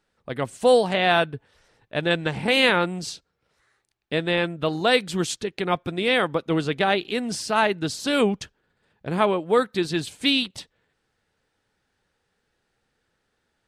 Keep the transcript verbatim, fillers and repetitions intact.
like a full head, and then the hands, and then the legs were sticking up in the air, but there was a guy inside the suit, and how it worked is his feet